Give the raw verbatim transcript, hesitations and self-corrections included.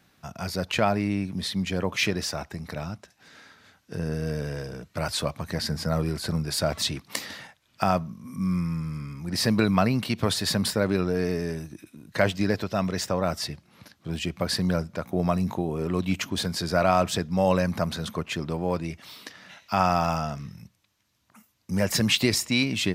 a začali, myslím, že rok šedesát tenkrát e, pracovat, pak já jsem se narodil sedmdesát tři. A mm, když jsem byl malinký, prostě jsem strávil e, každý léto tam v restauraci. Protože pak jsem měl takovou malinkou lodičku, jsem se zahrál před molem, tam jsem skočil do vody. A měl jsem štěstí, že